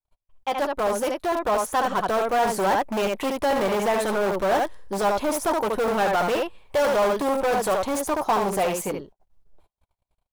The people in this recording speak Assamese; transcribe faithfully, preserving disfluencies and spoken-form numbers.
এটা প্ৰজেক্টৰ প্ৰস্তাৱ হাতৰ পৰা যোৱাত নেতৃত্বই মেনেজাৰজনৰ ওপৰত যথেষ্ট কঠোৰ হোৱাৰ বাবে তেওঁ দলটোৰ ওপৰত যথেষ্ট খং জাৰিছিল।